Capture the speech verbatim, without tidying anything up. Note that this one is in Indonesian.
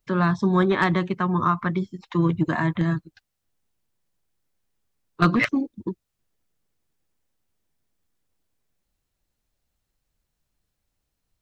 Itulah semuanya ada, kita mau apa di situ juga ada gitu. Bagus sih.